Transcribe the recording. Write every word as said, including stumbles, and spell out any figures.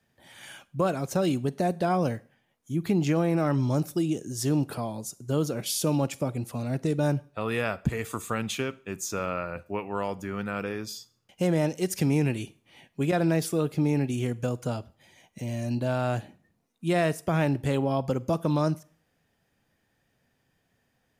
But I'll tell you, with that dollar, you can join our monthly Zoom calls. Those are so much fucking fun, aren't they, Ben? Hell yeah. Pay for friendship. It's uh, what we're all doing nowadays. Hey, man, it's community. We got a nice little community here built up. And, uh, yeah, it's behind the paywall, but a buck a month,